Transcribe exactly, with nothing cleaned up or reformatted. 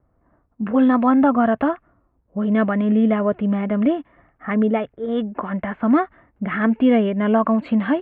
बोल्न बन्द गर त, होइन भने लीलावती म्याडमले हामीलाई एक घन्टासम्म घामतिर हेर्न लगाउँछिन् है।